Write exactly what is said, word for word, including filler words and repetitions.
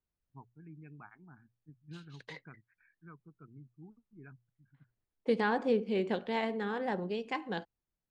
học nó đi nhân bản mà, nó đâu có cần nó đâu có cần nghiên cứu gì đâu. Thì đó thì thì thật ra nó là một cái cách mà